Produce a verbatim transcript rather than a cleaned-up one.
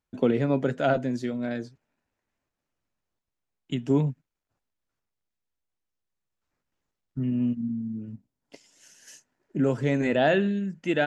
el colegio no prestas atención a eso. ¿Y tú? Mm, lo general, tirando